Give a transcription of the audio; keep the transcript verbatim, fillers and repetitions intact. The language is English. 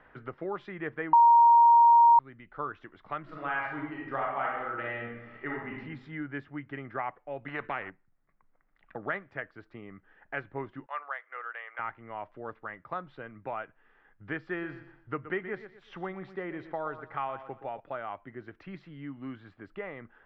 The four seed, if they would be cursed, it was Clemson last week getting dropped by Notre Dame. It would be T C U this week getting dropped, albeit by a ranked Texas team, as opposed to unranked Notre Dame knocking off fourth-ranked Clemson. But this is the biggest swing state as far as the college football playoff, because if T C U loses this game,